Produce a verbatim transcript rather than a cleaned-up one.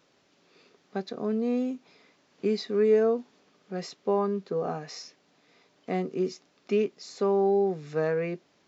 but only Israel responded to us and it did so very